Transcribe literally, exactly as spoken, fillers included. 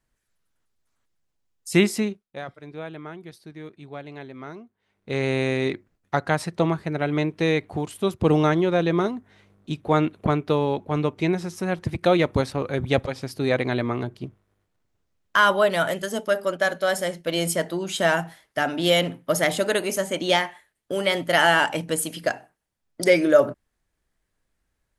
Sí, sí, he aprendido alemán, yo estudio igual en alemán. Eh, Acá se toma generalmente cursos por un año de alemán y cuan- cuando, cuando obtienes este certificado ya puedes, o- eh, ya puedes estudiar en alemán aquí. Ah, bueno, entonces puedes contar toda esa experiencia tuya también. O sea, yo creo que esa sería una entrada específica del Globo.